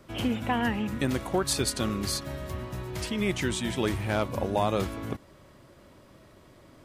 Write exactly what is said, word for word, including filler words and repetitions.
She's dying. In the court systems, teenagers usually have a lot of